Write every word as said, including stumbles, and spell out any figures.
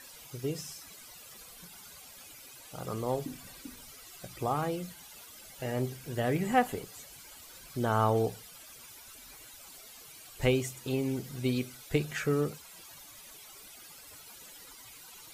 this, I don't know, apply, and there you have it. Now paste in the picture